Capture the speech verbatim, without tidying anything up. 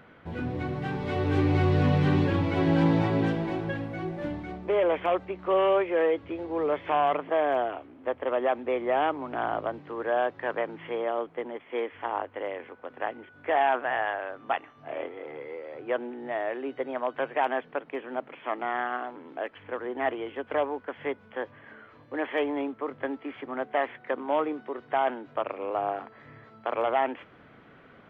Bé, la Sol Picó, jo he tingut la sort de, de treballar amb ella en una aventura que vam fer al T N C fa tres o quatre anys, que, eh, bueno, eh, jo eh, li tenia moltes ganes perquè és una persona extraordinària. Jo trobo que ha fet una feina importantíssima, una tasca molt important per la, per la dansa.